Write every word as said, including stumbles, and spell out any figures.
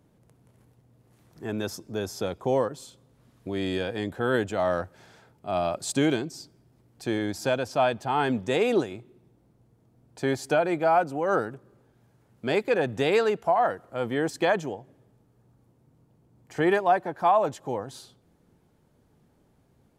In this, this uh, course, we uh, encourage our uh, students to set aside time daily to study God's Word. Make it a daily part of your schedule. Treat it like a college course.